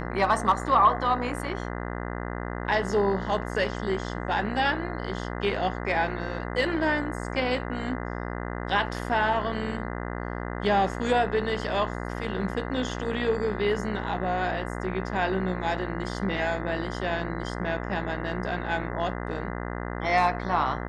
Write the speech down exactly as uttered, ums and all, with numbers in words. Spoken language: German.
Ja, was machst du outdoor-mäßig? Also hauptsächlich wandern. Ich gehe auch gerne Inline-Skaten, Radfahren. Ja, früher bin ich auch viel im Fitnessstudio gewesen, aber als digitale Nomadin nicht mehr, weil ich ja nicht mehr permanent an einem Ort bin. Ja, klar.